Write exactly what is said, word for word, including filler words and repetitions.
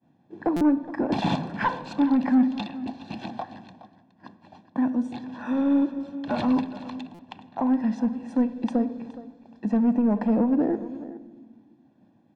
Oh my god. Oh my god. That was... Oh. Oh my gosh, look, he's like, he's like, is everything okay over there?